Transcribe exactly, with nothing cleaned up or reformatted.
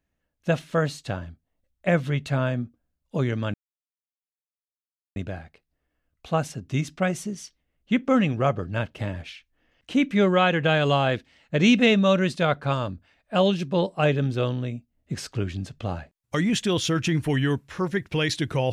The first time, every time, or your money back. Plus, at these prices, you're burning rubber, not cash. Keep your ride or die alive at ebay motors dot com. Eligible items only. Exclusions apply. Are you still searching for your perfect place to call